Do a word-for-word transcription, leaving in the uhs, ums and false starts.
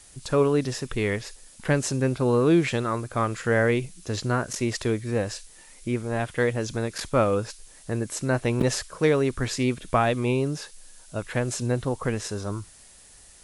It totally disappears. Transcendental illusion, on the contrary, does not cease to exist, even after it has been exposed, and its nothingness clearly perceived by means of transcendental criticism.